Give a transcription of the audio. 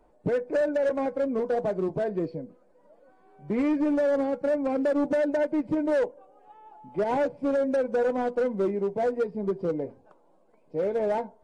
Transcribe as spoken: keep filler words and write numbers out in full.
Petrol ధర మాత్రం నూట పది రూపాయలు చేసిండు, డీజిల్ ధర మాత్రం వంద రూపాయలు దాటిచ్చిండు, గ్యాస్ సిలిండర్ ధర మాత్రం వెయ్యి రూపాయలు చేసిండు. చెల్లె చేయలేదా?